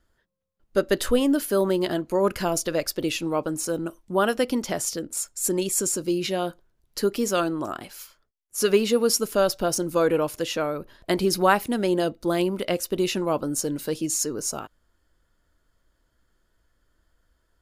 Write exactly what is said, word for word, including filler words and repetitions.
But between the filming and broadcast of Expedition Robinson, one of the contestants, Sinisa Savija, took his own life. Savija was the first person voted off the show, and his wife Namina blamed Expedition Robinson for his suicide.